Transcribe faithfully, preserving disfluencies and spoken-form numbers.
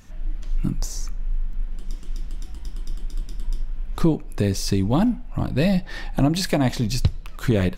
Oops. Cool, there's C one right there. And I'm just going to actually just create